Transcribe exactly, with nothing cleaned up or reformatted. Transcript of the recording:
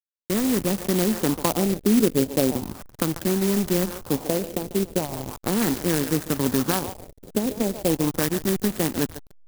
Share your destination for unbeatable savings, from premium gifts to safe shopping flaws, and irresistible results. Start by saving thirty-three percent with